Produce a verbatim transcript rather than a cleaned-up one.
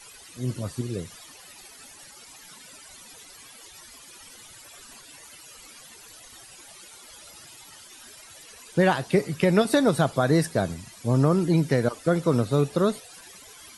Imposible. Mira, que, que no se nos aparezcan o no interactúen con nosotros